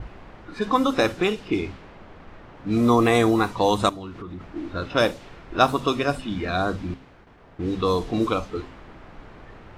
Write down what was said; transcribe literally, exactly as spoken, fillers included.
Secondo te perché non è una cosa molto diffusa? Cioè, la fotografia di nudo, comunque la fotografia